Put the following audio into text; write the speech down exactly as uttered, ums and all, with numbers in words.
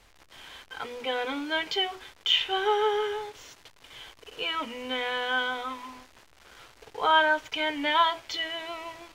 I'm gonna learn to trust you now. What else can I do?